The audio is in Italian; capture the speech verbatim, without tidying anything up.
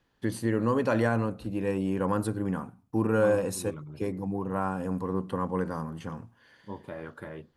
Dovessi dire un nome italiano, ti direi Romanzo Criminale, pur Romanzo essere criminale. che Gomorra è un prodotto napoletano, diciamo. Ok, ok.